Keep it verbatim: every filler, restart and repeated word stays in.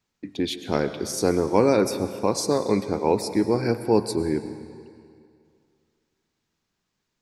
Tätigkeit ist seine Rolle als Verfasser und Herausgeber hervorzuheben.